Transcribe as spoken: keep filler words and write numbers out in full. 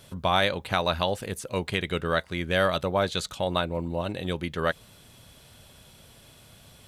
by Ocala Health, it's okay to go directly there. Otherwise, just call nine one one and you'll be direct.